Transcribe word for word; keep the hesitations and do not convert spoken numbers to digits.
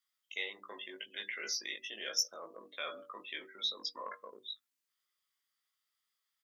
gain computer literacy if you just hand them tablet computers and smartphones.